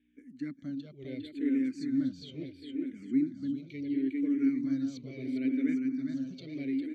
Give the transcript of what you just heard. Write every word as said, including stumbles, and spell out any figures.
Japan ወደ አውስትራሊያ ሲመለሱ ዳርዊን በሚገኘው የኮሮና ቫይረስ ምርመራ ጣቢያ ተጨማሪ